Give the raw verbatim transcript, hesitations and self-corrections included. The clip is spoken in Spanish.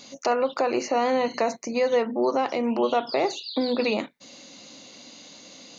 Está localizada en el Castillo de Buda en Budapest, Hungría.